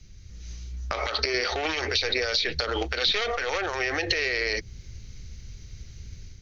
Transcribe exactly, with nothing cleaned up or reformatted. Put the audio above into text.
A partir de junio empezaría cierta recuperación, pero bueno, obviamente